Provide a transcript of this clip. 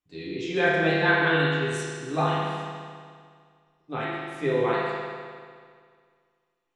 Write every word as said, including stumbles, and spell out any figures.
do is you have to make that manager's life like feel like